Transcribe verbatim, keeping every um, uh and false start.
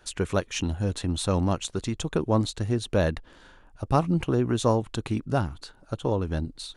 This reflection hurt him so much that he took at once to his bed, apparently resolved to keep that, at all events.